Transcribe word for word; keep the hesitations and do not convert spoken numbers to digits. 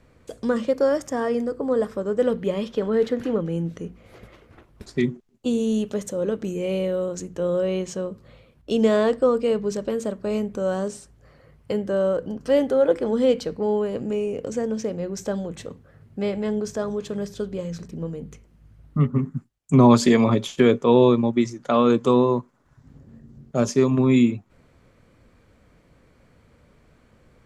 Más que todo estaba viendo como las fotos de los viajes que hemos hecho últimamente. Sí. Y pues todos los videos y todo eso. Y nada, como que me puse a pensar pues en todas, en todo, pues en todo lo que hemos hecho. Como me, me- o sea, no sé, me gusta mucho. Me, me han gustado mucho nuestros viajes últimamente. Ujú. No, sí, hemos hecho de todo, hemos visitado de todo. Ha sido muy,